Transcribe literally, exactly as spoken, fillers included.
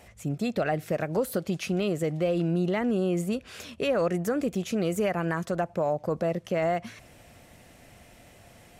Si intitola Il Ferragosto ticinese dei milanesi e Orizzonti Ticinesi era nato da poco perché